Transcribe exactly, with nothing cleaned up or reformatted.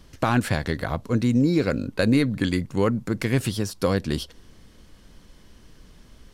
Spanferkel gab und die Nieren daneben gelegt wurden, begriff ich es deutlich.